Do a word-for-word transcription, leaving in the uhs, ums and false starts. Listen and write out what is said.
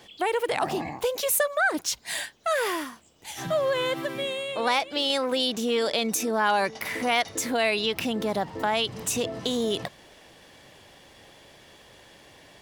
Right over there. Okay, thank you so much. With me. Let me lead you into our crypt where you can get a bite to eat.